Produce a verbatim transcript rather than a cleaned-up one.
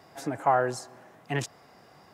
in the cars, and it's